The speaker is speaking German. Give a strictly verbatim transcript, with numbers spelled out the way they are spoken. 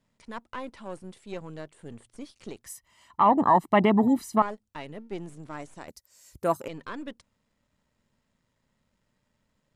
Knapp eintausendvierhundertfünfzig Klicks. Augen auf bei der Berufswahl, eine Binsenweisheit. Doch in Anbetracht